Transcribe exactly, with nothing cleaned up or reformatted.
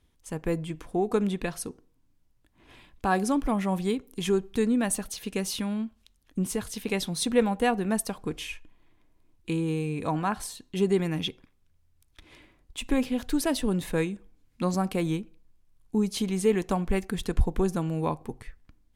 Ça peut être du pro comme du perso. Par exemple, en janvier, j'ai obtenu ma certification, une certification supplémentaire de Master Coach. Et en mars, j'ai déménagé. Tu peux écrire tout ça sur une feuille, dans un cahier, ou utiliser le template que je te propose dans mon workbook.